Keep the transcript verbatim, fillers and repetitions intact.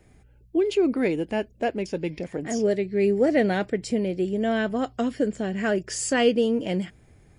Wouldn't you agree that, that that makes a big difference? I would agree. What an opportunity. You know, I've often thought how exciting and